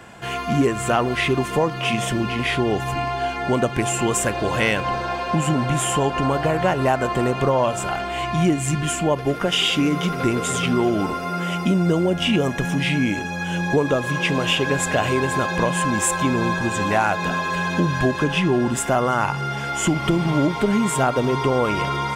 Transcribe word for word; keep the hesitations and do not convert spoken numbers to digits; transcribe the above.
e exala um cheiro fortíssimo de enxofre. Quando a pessoa sai correndo, o zumbi solta uma gargalhada tenebrosa e exibe sua boca cheia de dentes de ouro. E não adianta fugir. Quando a vítima chega às carreiras na próxima esquina ou encruzilhada, o Boca de Ouro está lá, soltando outra risada medonha.